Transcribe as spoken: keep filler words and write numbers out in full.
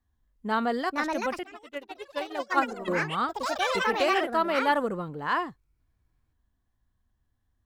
நாமெல்லாம் கஷ்டப்பட்டு டிக்கெட் எடுத்துட்டு ட்ரெயின்ல உட்கார்ந்து வருவோமா? டிக்கெட்டே எடுக்காம எல்லாரும் வருவாங்களா?